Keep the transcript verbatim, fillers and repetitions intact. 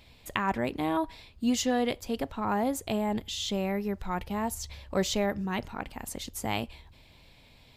ad right now, you should take a pause and share your podcast, or share my podcast, I should say,